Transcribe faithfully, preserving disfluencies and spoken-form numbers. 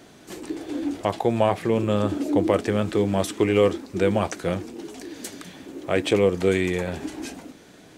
Acum mă aflu în compartimentul masculilor de matcă ai celor doi